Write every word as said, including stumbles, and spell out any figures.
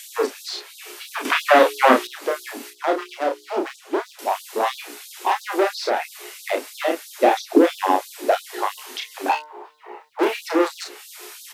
visits. To find out more information on how they can help you with your smart watch on their website at jet dash graham dot com. Greetings.